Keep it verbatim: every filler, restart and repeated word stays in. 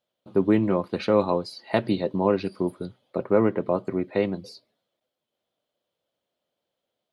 At the window of the show-house, Happy had mortgage approval, but worried about the repayments.